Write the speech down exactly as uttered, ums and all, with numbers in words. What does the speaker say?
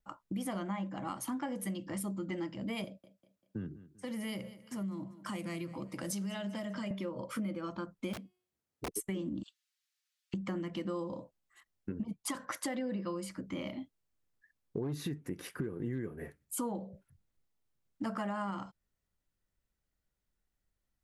あビザがないからさんかげつにいっかい外出なきゃで、うん、それでその海外旅行っていうかジブラルタル海峡を船で渡ってスペインに行ったんだけど、うん、めちゃくちゃ料理が美味しくて。美味しいって聞くよ、言うよね。そうだから